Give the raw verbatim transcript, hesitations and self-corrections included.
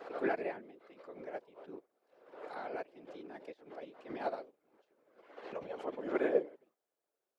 puedo hablar realmente con gratitud a la Argentina, que es un país que me ha dado mucho. Lo mío fue muy breve.